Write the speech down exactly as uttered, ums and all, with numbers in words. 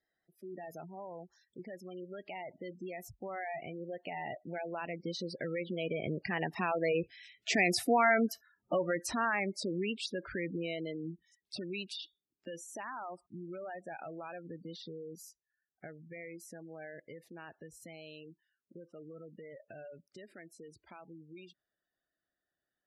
food as a whole, because when you look at the diaspora and you look at where a lot of dishes originated and kind of how they transformed over time to reach the Caribbean and to reach the South, you realize that a lot of the dishes are very similar, if not the same, with a little bit of differences, probably regional.